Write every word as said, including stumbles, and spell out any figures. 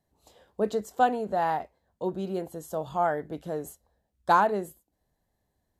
Which it's funny that obedience is so hard because God is